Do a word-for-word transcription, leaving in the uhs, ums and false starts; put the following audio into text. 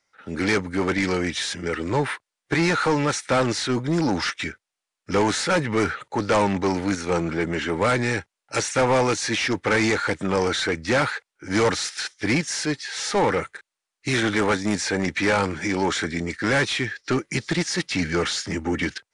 Глеб Гаврилович Смирнов приехал на станцию Гнилушки. До усадьбы, куда он был вызван для межевания, оставалось еще проехать на лошадях верст тридцать-сорок. Ежели возница не пьян и лошади не клячи, то и тридцати верст не будет.